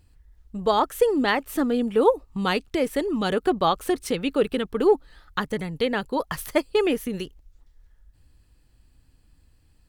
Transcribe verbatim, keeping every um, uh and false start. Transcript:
Boxing match సమయంలో Mike Tyson మరొక boxer చెవి కొరికినప్పుడు అతడంటే నాకు అసహ్యమేసింది.